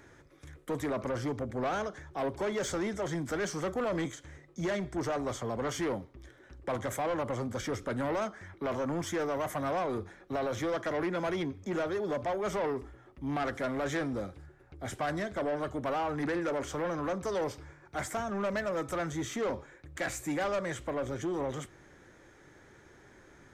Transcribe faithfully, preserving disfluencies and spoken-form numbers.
Tot i la pressió popular, el C O I ha cedit als interessos econòmics i ha imposat la celebració. Pel que fa a la representació espanyola, la renúncia de Rafa Nadal, la lesió de Carolina Marín i l'adeu de Pau Gasol marquen l'agenda. Espanya, que vol recuperar el nivell de Barcelona noranta-dos, està en una mena de transició, castigada més per les ajudes als